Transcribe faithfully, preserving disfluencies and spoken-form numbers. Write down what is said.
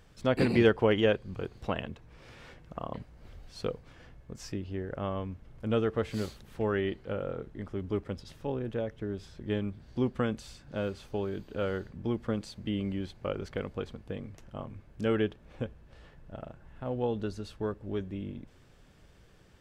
It's not going to be there quite yet, but planned. Um, so let's see here. Um, another question of four point eight uh, include blueprints as foliage actors. Again, blueprints as foliage, uh, blueprints being used by the schedule placement thing. Um, noted. uh, how well does this work with the